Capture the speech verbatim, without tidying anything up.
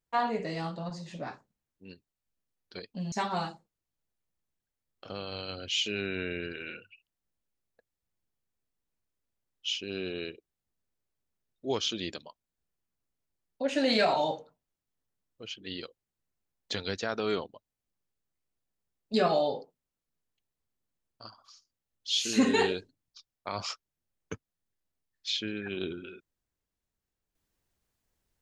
家里的一样东西是吧？嗯，对。嗯，想好了。呃，是是卧室里的吗？卧室里有。卧室里有，整个家都有吗？有。啊，是啊，是